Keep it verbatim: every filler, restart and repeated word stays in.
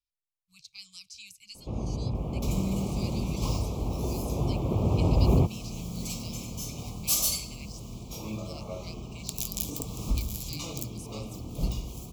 which I love to use. It is a little thick in so I don't use it. Like, if I'm at the beach and I'm working down and working on my face, I just use that for application. It really is responsible.